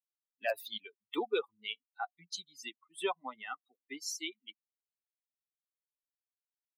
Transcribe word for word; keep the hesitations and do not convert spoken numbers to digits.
La ville d'Obernai a utilisé plusieurs moyens pour baisser les coûts.